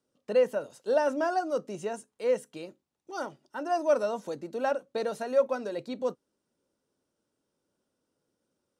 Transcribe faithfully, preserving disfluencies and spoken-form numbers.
tres a dos. Las malas noticias es que, bueno, Andrés Guardado fue titular, pero salió cuando el equipo